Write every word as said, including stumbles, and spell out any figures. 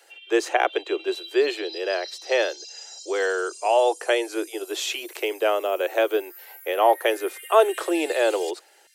this happened to him, this vision in Acts ten, where all kinds of, you know, the sheet came down out of heaven and all kinds of unclean animals.